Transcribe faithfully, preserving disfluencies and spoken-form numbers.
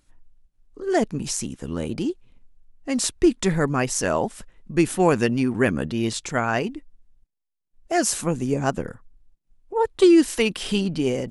Let me see the lady, and speak to her myself before the new remedy is tried. As for the other, what do you think he did